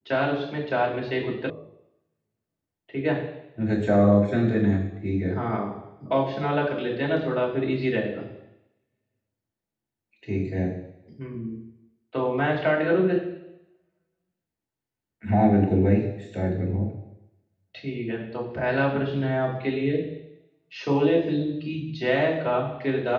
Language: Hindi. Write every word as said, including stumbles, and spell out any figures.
चार उसमें चार में से एक उत्तर। ठीक है। अच्छा, चार ऑप्शन देने हैं, ठीक है। हाँ, ऑप्शन वाला कर लेते हैं ना, थोड़ा फिर इजी रहेगा। ठीक है। हम्म तो मैं स्टार्ट करूँ फिर। हाँ बिल्कुल भाई, स्टार्ट करो आप। ठीक है, तो पहला प्रश्न है आपके लिए। शोले फिल्म की जय का किरदार